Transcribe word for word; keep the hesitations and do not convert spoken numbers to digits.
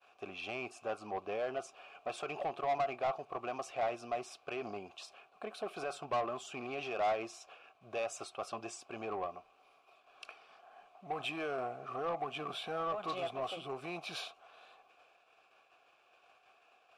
inteligentes, cidades modernas, mas o senhor encontrou a Maringá com problemas reais mais prementes. Eu queria que o senhor fizesse um balanço em linhas gerais dessa situação, desse primeiro ano. Bom dia, Joel, bom dia, Luciano, bom a todos dia, os nossos prefeito. ouvintes.